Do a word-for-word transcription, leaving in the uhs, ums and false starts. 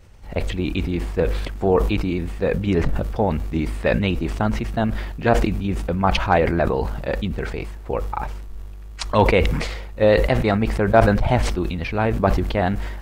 Actually, it is uh, for it is uh, built upon this uh, native sound system, just it gives a much higher level uh, interface for us. Okay, uh, F D N Mixer doesn't have to initialize, but you can